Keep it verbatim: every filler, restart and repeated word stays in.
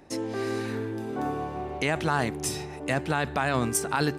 Er bleibt, er bleibt bei uns alle